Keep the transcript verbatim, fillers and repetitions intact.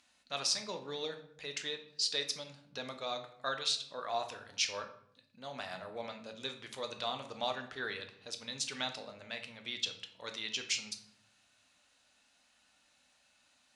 Not a single ruler, patriot, statesman, demagogue, artist, or author, in short, no man or woman that lived before the dawn of the modern period has been instrumental in the making of Egypt or the Egyptians.